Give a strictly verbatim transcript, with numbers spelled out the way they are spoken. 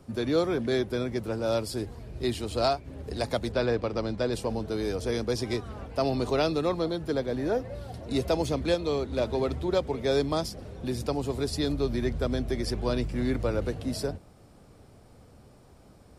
Interior, en vez de tener que trasladarse ellos a las capitales departamentales o a Montevideo. O sea que me parece que estamos mejorando enormemente la calidad y estamos ampliando la cobertura porque además les estamos ofreciendo directamente que se puedan inscribir para la pesquisa.